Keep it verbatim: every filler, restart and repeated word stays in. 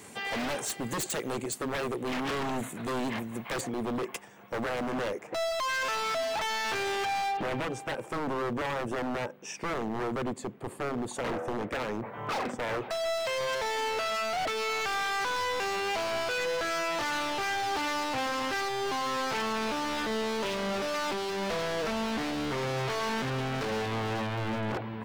And that's, with this technique, it's the way that we move the, the basically the lick around the neck. Now once that finger arrives on that string, we're ready to perform the same thing again. So.